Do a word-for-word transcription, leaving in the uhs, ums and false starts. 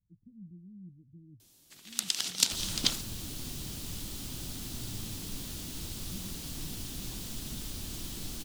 I couldn't believe that there was...